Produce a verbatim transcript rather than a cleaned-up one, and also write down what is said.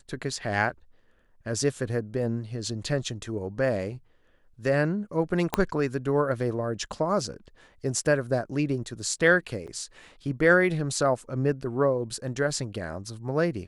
took his hat, as if it had been his intention to obey. Then, opening quickly the door of a large closet, instead of that leading to the staircase, he buried himself amid the robes and dressing gowns of Milady.